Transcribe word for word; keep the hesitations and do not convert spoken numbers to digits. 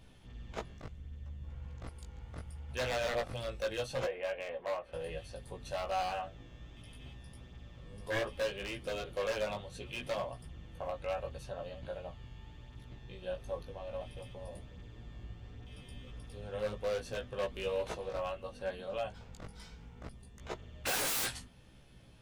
Ya en la grabación anterior se veía que, vamos, se veía, se escuchaba golpe, grito del colega, la musiquita, vamos, estaba claro que se la habían cargado. Y ya esta última grabación, pues, yo creo que puede ser propio Oso grabándose ahí, hola.